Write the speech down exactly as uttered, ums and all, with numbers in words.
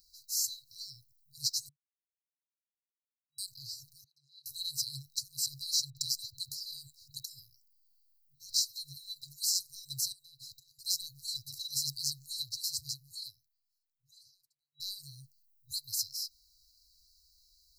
Witnesses.